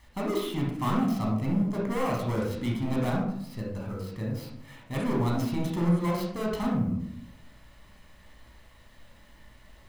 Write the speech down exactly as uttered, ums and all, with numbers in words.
"I wish you'd find something that was worth speaking about," said the hostess. "Everyone seems to have lost their tongue."